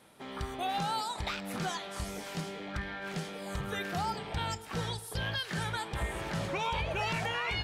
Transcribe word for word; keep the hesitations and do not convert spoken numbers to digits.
Oh, that's nice. They call it art school cinnamon. Wrong, Barney!